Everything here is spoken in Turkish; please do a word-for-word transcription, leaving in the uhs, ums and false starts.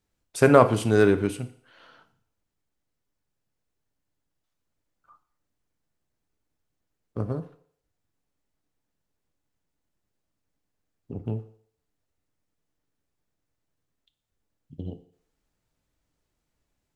Sen ne yapıyorsun, neler yapıyorsun? Aha. Hı hı. Hı hı.